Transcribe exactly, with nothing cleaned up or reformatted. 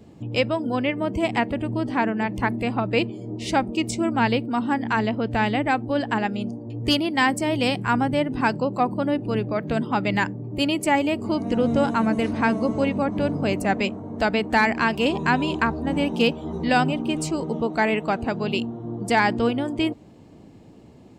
এবং মনের মধ্যে এতটুকু ধারণা থাকতে হবে সবকিছুর মালিক মহান আল্লাহ তাআলা রাব্বুল আলামিন। তিনি না চাইলে আমাদের ভাগ্য কখনোই পরিবর্তন হবে না। তিনি চাইলে খুব দ্রুত আমাদের ভাগ্য পরিবর্তন হয়ে যাবে। তবে তার আগে আমি আপনাদেরকে লংয়ের কিছু উপকারের কথা বলি, যা দৈনন্দিন